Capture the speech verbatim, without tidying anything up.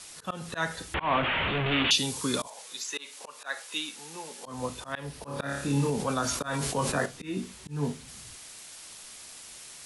Contact us in Haitian Creole. You say contactez-nous one more time. Contactez-nous one last time. Contactez-nous.